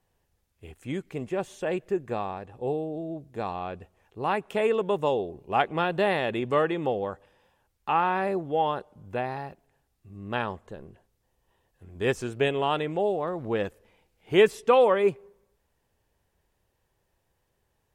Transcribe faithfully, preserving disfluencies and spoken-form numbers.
If you can just say to God, oh God, like Caleb of old, like my daddy, Bertie Moore, I want that mountain. And this has been Lonnie Moore with his story.